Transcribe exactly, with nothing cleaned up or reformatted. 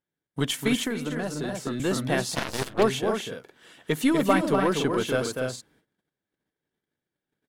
which features the message from this passage, worship. If you would like to worship with us,